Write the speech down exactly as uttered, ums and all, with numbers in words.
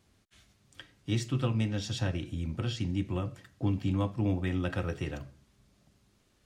És totalment necessari i imprescindible continuar promovent la carretera.